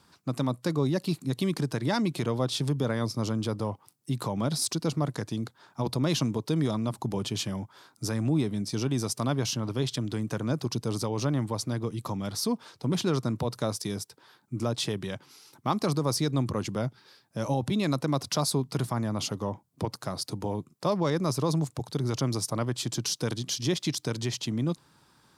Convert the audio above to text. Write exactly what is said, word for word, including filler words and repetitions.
na temat tego, jakich, jakimi kryteriami kierować się, wybierając narzędzia do e-commerce, czy też marketing automation, bo tym Joanna w Kubocie się zajmuje, więc jeżeli zastanawiasz się nad wejściem do internetu, czy też założeniem własnego e-commerce'u, to myślę, że ten podcast jest dla Ciebie. Mam też do Was jedną prośbę o opinię na temat czasu trwania naszego podcastu, bo to była jedna z rozmów, po których zacząłem zastanawiać się, czy trzydzieści czterdzieści minut